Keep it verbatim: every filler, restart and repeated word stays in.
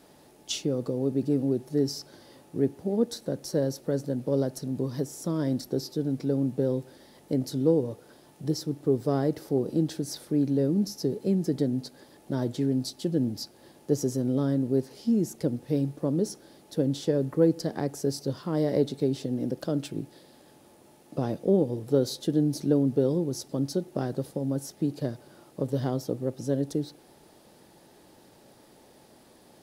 Chiogo. We begin with this report that says President Bola Tinubu has signed the student loan bill into law. This would provide for interest-free loans to indigent Nigerian students. This is in line with his campaign promise to ensure greater access to higher education in the country by all. The student loan bill was sponsored by the former Speaker of the House of Representatives,